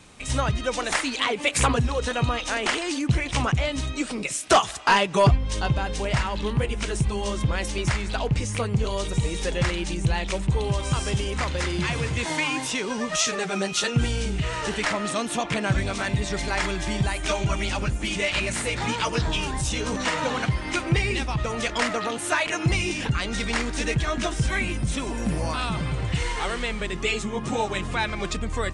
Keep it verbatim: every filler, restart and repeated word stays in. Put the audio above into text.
No, you don't wanna see I vex, I'm a lord of the mic. I hear you pray for my end, you can get stuffed. I got a bad boy album ready for the stores. MySpace news that'll piss on yours. I say to the ladies like, of course, I believe, I believe I will defeat you, should never mention me. If it comes on top and I ring a man, his reply will be like, don't worry, I will be there ASAP. I will eat you, don't wanna f with me, never. Don't get on the wrong side of me. I'm giving you to the count of three, two, one. uh, I remember the days we were poor when firemen were chipping for a